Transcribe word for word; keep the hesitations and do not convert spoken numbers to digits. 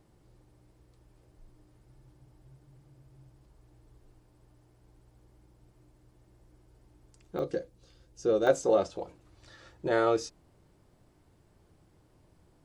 Okay, so that's the last one. Now,